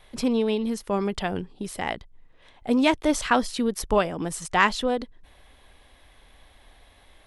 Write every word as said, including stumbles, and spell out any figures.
Continuing his former tone, he said, "And yet this house you would spoil, Missus Dashwood."